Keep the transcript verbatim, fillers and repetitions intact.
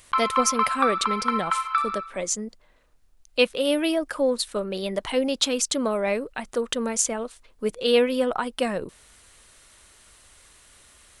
That was encouragement enough for the present. If Ariel calls for me in the pony chase tomorrow, I thought to myself, with Ariel I go.